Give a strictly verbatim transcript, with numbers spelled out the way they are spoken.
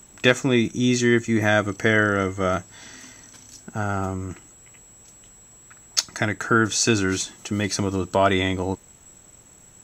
definitely easier if you have a pair of uh, um, kind of curved scissors to make some of those body angles.